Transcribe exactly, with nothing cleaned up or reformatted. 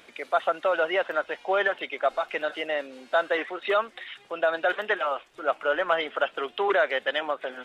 que pasan todos los días en las escuelas y que capaz que no tienen tanta difusión, fundamentalmente los, los problemas de infraestructura que tenemos en,